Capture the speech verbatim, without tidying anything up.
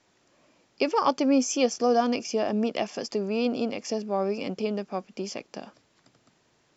even optimists see a slowdown next year amid efforts to rein in excess borrowing and tame the property sector